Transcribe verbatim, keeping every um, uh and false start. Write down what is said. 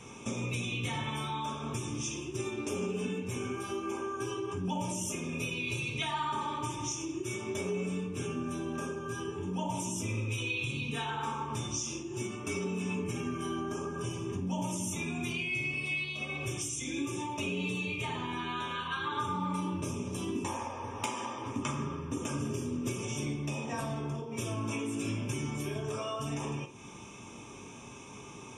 me down. Won't shoot me down. Won't shoot me down. Won't shoot me, shoot me down. Shoot me down, put me on this.